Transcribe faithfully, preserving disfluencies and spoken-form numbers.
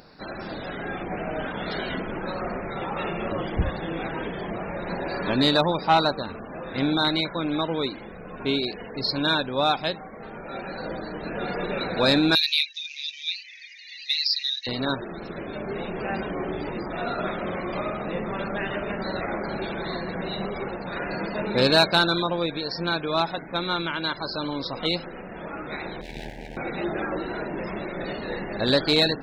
يعني له حالتان، إما أن يكون مروي بإسناد واحد، وإما أن يكون مروي بإسنادين. فإذا كان مروي بإسناد واحد فما معنى حسن صحيح؟ التي يلي